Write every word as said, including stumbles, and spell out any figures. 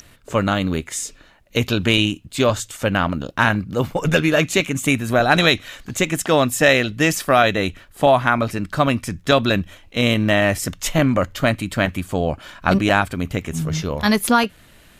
for nine weeks. It'll be just phenomenal, and they'll be like chicken's teeth as well. Anyway, the tickets go on sale this Friday for Hamilton, coming to Dublin in uh, September twenty twenty-four. I'll be after me tickets for sure. And it's like